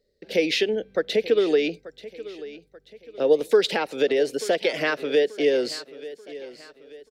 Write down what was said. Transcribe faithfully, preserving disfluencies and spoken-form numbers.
Application, particularly, particularly, uh, well, the first half of it is. The second half of it is